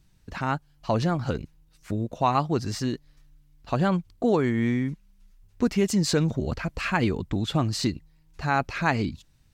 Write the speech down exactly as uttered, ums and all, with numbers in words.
它好像很浮夸，或者是好像过于不贴近生活，它太有独创性，它太